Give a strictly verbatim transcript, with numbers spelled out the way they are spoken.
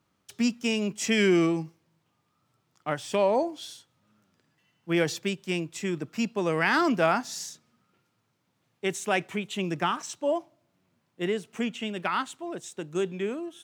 speaking to our souls. We are speaking to the people around us. It's like preaching the gospel. It is preaching the gospel. It's the good news.